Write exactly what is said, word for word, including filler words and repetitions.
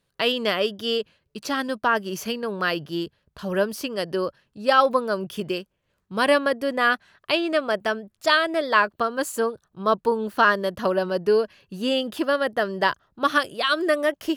ꯑꯩꯅ ꯑꯩꯒꯤ ꯏꯆꯥꯅꯨꯄꯥꯒꯤ ꯏꯁꯩ ꯅꯣꯡꯃꯥꯏꯒꯤ ꯊꯧꯔꯝꯁꯤꯡ ꯑꯗꯨ ꯌꯥꯎꯕ ꯉꯝꯈꯤꯗꯦ, ꯃꯔꯝ ꯑꯗꯨꯅ ꯑꯩꯅ ꯃꯇꯝ ꯆꯥꯅ ꯂꯥꯛꯄ ꯑꯃꯁꯨꯡ ꯃꯄꯨꯡ ꯐꯥꯅ ꯊꯧꯔꯝ ꯑꯗꯨ ꯌꯦꯡꯈꯤꯕ ꯃꯇꯝꯗ ꯃꯍꯥꯛ ꯌꯥꯝꯅ ꯉꯛꯈꯤ꯫